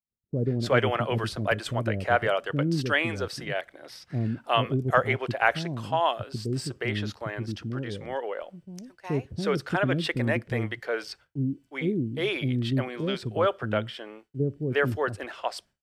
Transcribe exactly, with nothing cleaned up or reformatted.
So I don't want to oversimplify. I just want that caveat out there. But strains of C. acnes um, are able to actually cause the sebaceous glands to produce more oil. Okay. So it's kind of a chicken egg thing because we age and we lose oil production. Therefore, it's inhospitable.